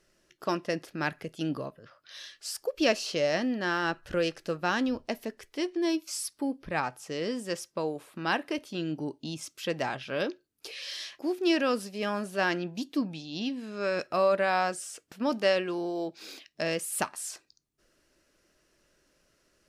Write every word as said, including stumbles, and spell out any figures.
content marketingowych. Skupia się na projektowaniu efektywnej współpracy zespołów marketingu i sprzedaży, głównie rozwiązań B dwa B w, oraz w modelu S A S.